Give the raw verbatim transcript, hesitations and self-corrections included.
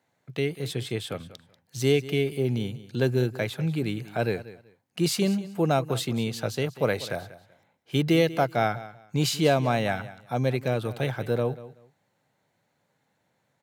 karate association, जे के एनि लोगो गायसनगिरि आरो गिचिन फुनाक'शीनि सासे फरायसा, हिडेटाका निशियामाया आमेरिका जथाय हादोराव